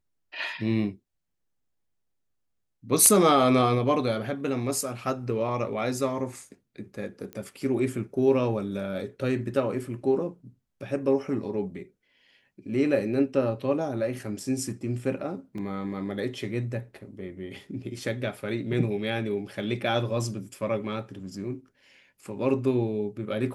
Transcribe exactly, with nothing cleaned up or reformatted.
امم بص، انا انا انا برضه يعني بحب لما اسال حد واعرف وعايز اعرف الت- الت- تفكيره ايه في الكوره، ولا التايب بتاعه ايه في الكوره. بحب اروح للاوروبي. ليه؟ لان انت طالع الاقي خمسين ستين فرقه، ما ما, ما لقيتش جدك بي بي بيشجع فريق منهم يعني، ومخليك قاعد غصب تتفرج معاه على التلفزيون. فبرضه بيبقى ليك